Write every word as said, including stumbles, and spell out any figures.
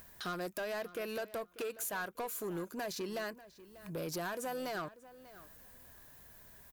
हांवें तयार केल्लो तो केक सारको फुलूंक नाशिल्ल्यान बेजार जाल्लें हांव.